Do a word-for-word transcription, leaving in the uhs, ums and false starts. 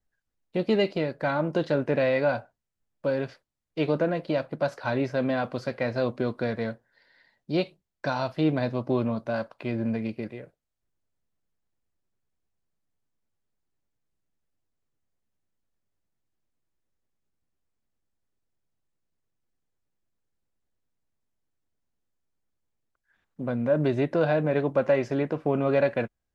क्योंकि देखिए काम तो चलते रहेगा, पर एक होता है ना कि आपके पास खाली समय आप उसका कैसा उपयोग कर रहे हो, ये काफी महत्वपूर्ण होता है आपकी जिंदगी के लिए। बंदा बिजी तो है, मेरे को पता है, इसलिए तो फोन वगैरह करता